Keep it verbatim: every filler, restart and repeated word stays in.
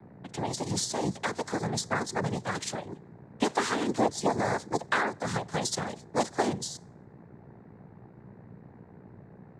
Placed in the safe at the common response of manufacturing. Get the high inputs you love without the high price tag with claims.